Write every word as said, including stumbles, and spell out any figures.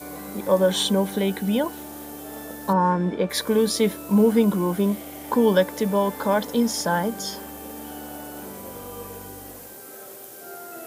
the other snowflake wheel, and the exclusive moving grooving collectible card inside.